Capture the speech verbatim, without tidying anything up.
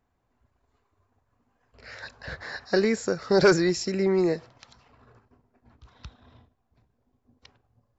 алиса развесели меня